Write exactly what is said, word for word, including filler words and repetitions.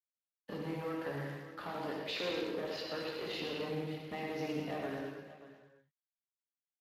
The New Yorker called it surely the best first issue of any magazine ever.